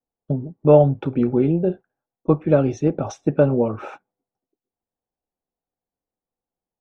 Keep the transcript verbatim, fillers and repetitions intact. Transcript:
sont Born to be Wild, popularisé par Steppenwolf.